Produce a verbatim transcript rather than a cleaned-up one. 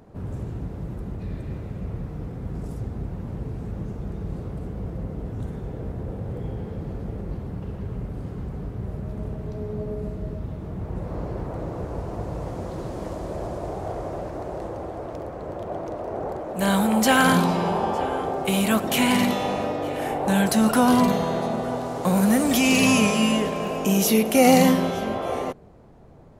나 혼자 이렇게 널 두고 오는 길 잊을게.